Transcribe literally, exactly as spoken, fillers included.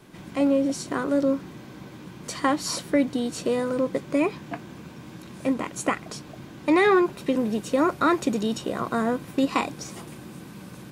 And there's just that little tufts for detail a little bit there. And that's that. And now, speaking of detail, onto the detail of the heads.